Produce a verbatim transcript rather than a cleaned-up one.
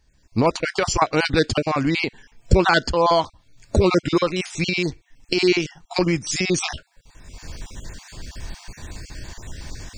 Notre cœur soit humble devant lui, qu'on l'adore, qu'on le glorifie et qu'on lui dise